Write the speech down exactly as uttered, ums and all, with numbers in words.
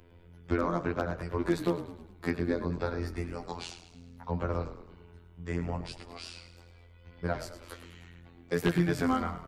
Pero ahora prepárate, porque esto que te voy a contar es de locos. Con perdón, de monstruos. Verás, este fin de semana